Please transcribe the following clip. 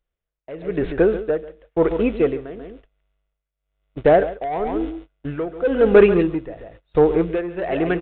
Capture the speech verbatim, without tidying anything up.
as we discussed that for each element their own local numbering will be there. So if there is an element